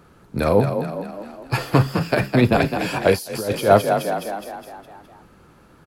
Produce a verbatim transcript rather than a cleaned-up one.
No? No. I mean, I, I stretch after.